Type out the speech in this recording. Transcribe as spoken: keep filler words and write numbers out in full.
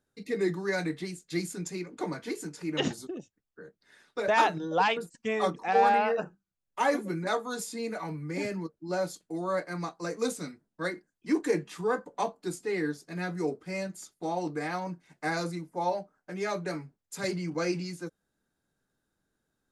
We can agree on the Jason, Jason Tatum. Come on, Jason Tatum is a, that light skinned. Uh... I've never seen a man with less aura in my like. Listen, right? You could trip up the stairs and have your pants fall down as you fall, and you have them tidy whities.